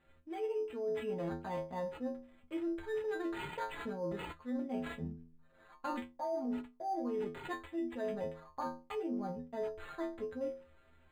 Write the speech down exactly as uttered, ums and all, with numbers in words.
Lady Georgina, I answered, is a person of exceptional discrimination. I would almost always accept her judgment on anyone as practically